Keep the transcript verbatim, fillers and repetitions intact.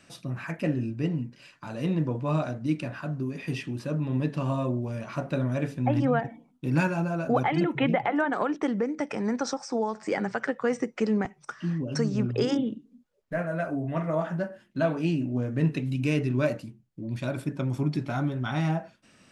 اصلا حكى للبنت على ان باباها قد ايه كان حد وحش وساب مامتها، وحتى لما عرف ان هي. ايوه، لا لا لا لا، ده وقال كده له كده، كمان. قال له انا قلت لبنتك ان انت شخص واطي، انا فاكره كويس الكلمه. ايوه طيب ايوه. ايه؟ لا لا لا، ومره واحده لا، وايه، وبنتك دي جايه دلوقتي ومش عارف انت المفروض تتعامل معاها.